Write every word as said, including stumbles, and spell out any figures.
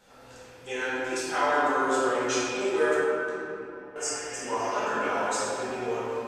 And these power inverters range anywhere from one hundred dollars depending on